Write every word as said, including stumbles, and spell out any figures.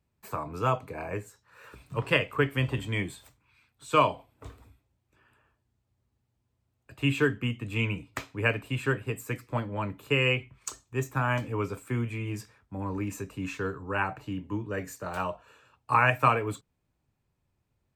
Thumbs up, guys. Okay, quick vintage news. So, a t-shirt beat the genie. We had a t-shirt hit six point one K. This time it was a Fugees Mona Lisa t-shirt, wrap tee, bootleg style. I thought it was